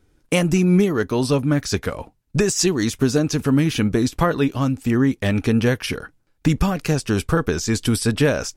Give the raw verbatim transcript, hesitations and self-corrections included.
and the miracles of Mexico. This series presents information based partly on theory and conjecture. The podcaster's purpose is to suggest